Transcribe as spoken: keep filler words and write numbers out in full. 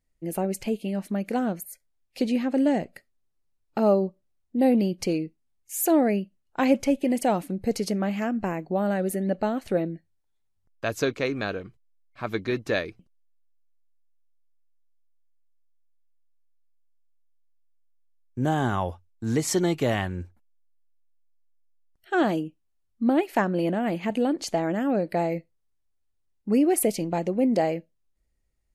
as I was taking off my gloves. Could you have a look? Oh, no need to. Sorry, I had taken it off and put it in my handbag while I was in the bathroom. That's okay, madam. Have a good day. Now, listen again. Hi. My family and I had lunch there an hour ago. We were sitting by the window.